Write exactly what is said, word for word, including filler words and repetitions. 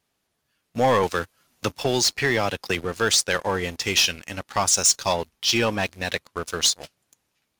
Moreover, the poles periodically reverse their orientation in a process called geomagnetic reversal.